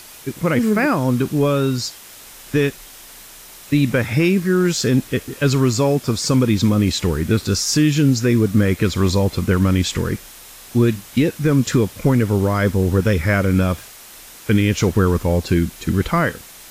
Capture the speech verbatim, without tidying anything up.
what I mm-hmm. found was that the behaviors and as a result of somebody's money story, those decisions they would make as a result of their money story, would get them to a point of arrival where they had enough financial wherewithal to, to retire.